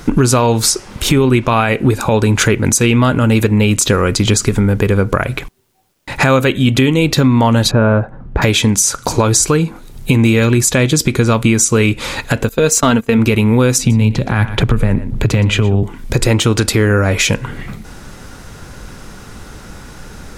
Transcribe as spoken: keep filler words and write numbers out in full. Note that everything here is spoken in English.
resolves purely by withholding treatment. So you might not even need steroids, you just give them a bit of a break. However, you do need to monitor patients closely in the early stages, because obviously at the first sign of them getting worse, you need to act to prevent potential potential deterioration.